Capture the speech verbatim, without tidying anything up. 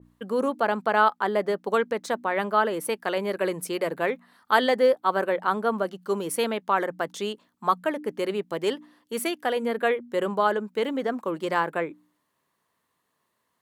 குரு பரம்பரா அல்லது புகழ்பெற்ற பழங்கால இசைக்கலைஞர்களின் சீடர்கள் அல்லது அவர்கள் அங்கம் வகிக்கும் இசையமைப்பாளர் பற்றி மக்களுக்குத் தெரிவிப்பதில் இசைக்கலைஞர்கள் பெரும்பாலும் பெருமிதம் கொள்கிறார்கள்.